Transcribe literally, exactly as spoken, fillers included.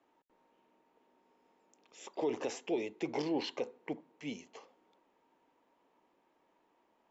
сколько стоит игрушка тупит